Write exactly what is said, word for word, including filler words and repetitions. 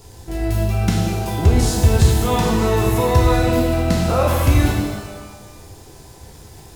Whispers from the void of you.